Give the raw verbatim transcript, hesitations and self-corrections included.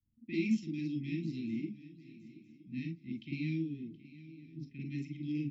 pensa mais ou menos ali, né? E quem é o, os caras mais ignorantes.